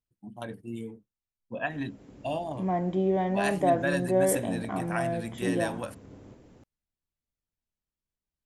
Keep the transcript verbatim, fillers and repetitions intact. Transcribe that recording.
مش عارف ايه، واهل ال- اه Mandirana, واهل البلد، الناس Davinder اللي and رجت عين الرجاله Amartya. واقف.